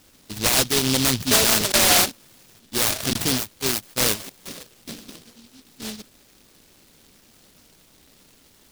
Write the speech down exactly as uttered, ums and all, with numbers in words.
Yeah, I didn't let me see that. Yeah, continue, please.